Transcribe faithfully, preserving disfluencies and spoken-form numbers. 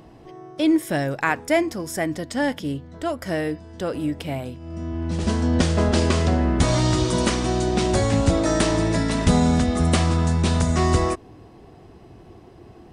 info at dental centre turkey dot co dot U K.